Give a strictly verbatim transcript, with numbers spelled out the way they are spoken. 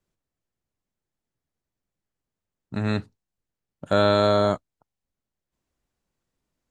مهم. آه